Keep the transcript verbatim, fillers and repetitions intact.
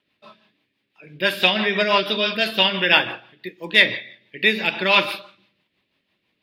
the Son river also called the Son Viraj. Okay, it is across